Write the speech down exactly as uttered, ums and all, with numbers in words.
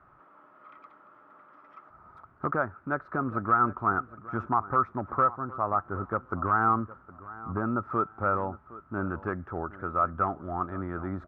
Okay, next comes the ground clamp. Just my personal preference, I like to hook up the ground, then the foot pedal, then the TIG torch, because I don't want any of these